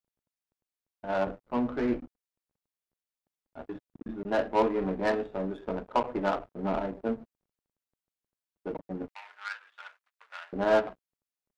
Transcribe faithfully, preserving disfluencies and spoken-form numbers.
uh, concrete. I just, this is net volume again, so I'm just going to copy that from that item. So in the there.